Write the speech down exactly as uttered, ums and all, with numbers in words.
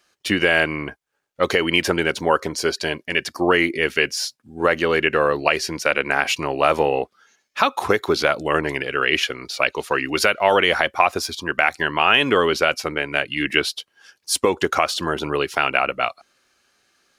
to then, okay, we need something that's more consistent, and it's great if it's regulated or licensed at a national level. How quick was that learning and iteration cycle for you? Was that already a hypothesis in your back of your mind, or was that something that you just spoke to customers and really found out about?